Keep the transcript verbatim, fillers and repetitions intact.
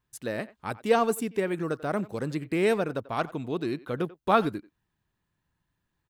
ஸ்ல அத்தியாவசிய தேவைகளோட தரம் குறைஞ்சுகிட்டே வர்றத பார்க்கும்போது கடுப்பாகுது.